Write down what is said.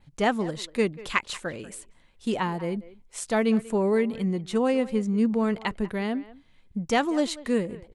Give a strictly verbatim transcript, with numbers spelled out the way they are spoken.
Devilish good catchphrase, he added, starting forward in the joy of his newborn epigram. Devilish good.